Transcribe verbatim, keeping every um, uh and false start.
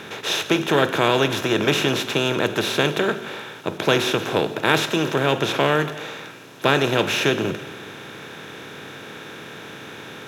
Speak to our colleagues, the admissions team at the center, a place of hope. Asking for help is hard. Finding help shouldn't